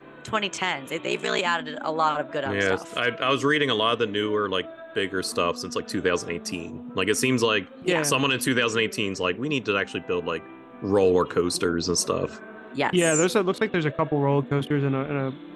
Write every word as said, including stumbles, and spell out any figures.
twenty tens. They, they really added a lot of good yeah, stuff. I, I was reading a lot of the newer, like, bigger stuff since, like, two thousand eighteen. Like, it seems like yeah. someone in two thousand eighteen is like, we need to actually build, like, roller coasters and stuff. Yes. Yeah, there's a, looks like there's a couple roller coasters and a, and a